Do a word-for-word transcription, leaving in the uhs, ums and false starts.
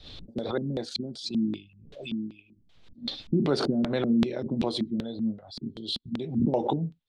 hacer remezclas y, y, y pues crear melodías, composiciones nuevas. Entonces, de un poco,